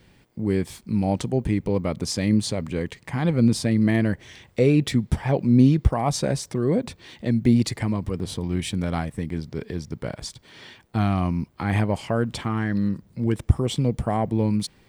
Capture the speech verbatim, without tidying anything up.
with multiple people about the same subject, kind of in the same manner, A, to help me process through it, and B, to come up with a solution that I think is the is the best. Um, I have a hard time with personal problems.